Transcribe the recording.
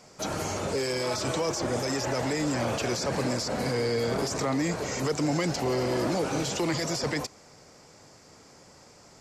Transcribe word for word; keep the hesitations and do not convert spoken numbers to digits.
Ситуация, когда есть давление через западные страны, в этот момент, ну, что находится